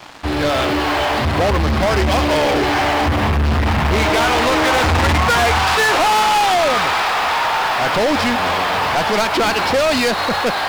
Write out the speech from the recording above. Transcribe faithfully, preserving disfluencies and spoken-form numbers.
Uh, Walter McCarty, uh-oh. He got a look at his three, makes it home! I told you. That's what I tried to tell you.